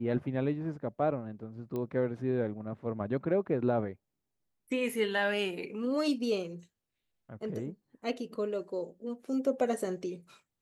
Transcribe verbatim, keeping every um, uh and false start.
y al final ellos escaparon, entonces tuvo que haber sido de alguna forma. Yo creo que es la B. Sí, sí, la B. Muy bien. Ok. Entonces, aquí coloco un punto para Santi.